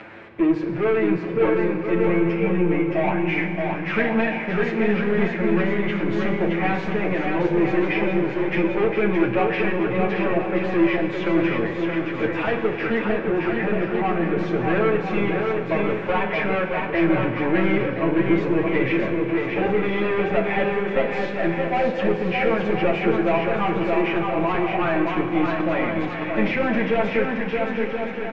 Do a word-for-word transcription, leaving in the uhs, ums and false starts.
is very important in maintaining the arch. Treatment for this injury can range from simple casting and immobilization to open reduction internal fixation surgery. The type of treatment will depend upon the severity of the fracture and the degree of the dislocation. Over the years, I've had fits and fights with insurance adjusters about compensation for my clients with these claims. Insurance adjusters